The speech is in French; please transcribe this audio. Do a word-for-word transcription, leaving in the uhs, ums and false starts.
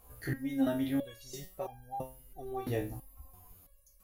culmine à un million de visites par mois en moyenne.